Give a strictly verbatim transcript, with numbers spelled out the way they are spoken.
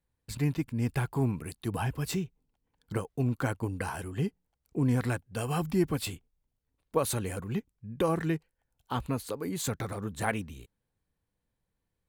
राजनीतिक नेताको मृत्यु भएपछि र उनका गुन्डाहरूले उनीहरूलाई दबाब दिएपछि पसलेहरूले डरले आफ्ना सबै सटरहरू झारिदिए।